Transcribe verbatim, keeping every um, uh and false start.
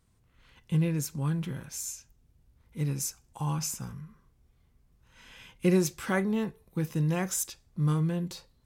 And it is wondrous. It is awesome. It is pregnant with the next moment